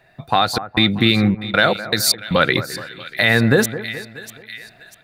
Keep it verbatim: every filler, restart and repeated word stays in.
possibly being put out by somebody. And this